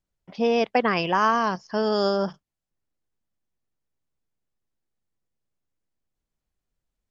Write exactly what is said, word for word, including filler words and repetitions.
ประเทศไปไหนล่ะเธอ